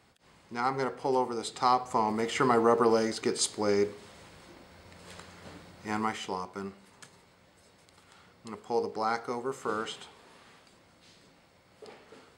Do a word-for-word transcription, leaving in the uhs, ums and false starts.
Now I'm going to pull over this top foam, make sure my rubber legs get splayed and my schlappen. I'm going to pull the black over first.